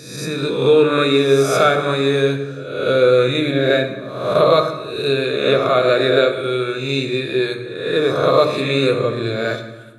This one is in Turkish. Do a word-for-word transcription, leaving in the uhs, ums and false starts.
siz olmayı, sarmayı, e, ne bileyim ben, kabak e, yaparlar ya da e, neydi, e, evet kabak yemeği yapabilirler.